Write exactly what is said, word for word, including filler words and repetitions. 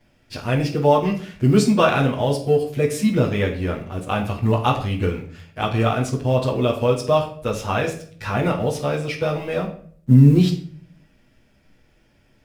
einig geworden, wir müssen bei einem Ausbruch flexibler reagieren, als einfach nur abriegeln. R P A eins Reporter Olaf Holzbach, das heißt, keine Ausreisesperren mehr? Nicht